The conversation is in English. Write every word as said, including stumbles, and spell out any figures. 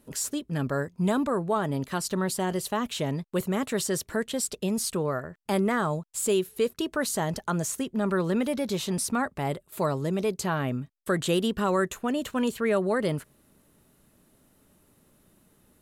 Sleep Number, number one in customer satisfaction with mattresses purchased in-store. And now, save fifty percent on the Sleep Number Limited Edition Smart Bed for a limited time. For J D Power twenty twenty-three award information,